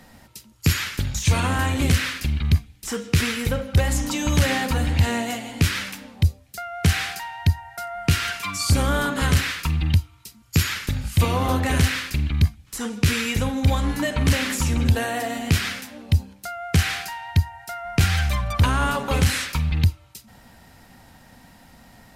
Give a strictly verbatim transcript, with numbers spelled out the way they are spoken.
Trying to be the best you ever had. Somehow forgot to be the one that makes you laugh.